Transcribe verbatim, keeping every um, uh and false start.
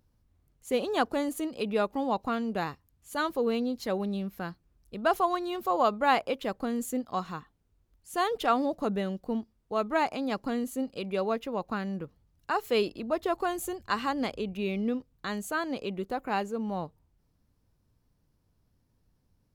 Sɛ inya kwansin aduɔkron wɔ kwan do a, san fa w'ani kyerɛ wo nyimfa. Ɛbɛfa wo nyimfa wɔ bere a atwa kwansin ɔha. San twa wo ho kɔ benkum wɔ bere a anya kwansin aduɔwɔtwe wɔ kwan do. Afei, ibotwa kwansin aha na aduonum ansa na edu Takoradi Mall.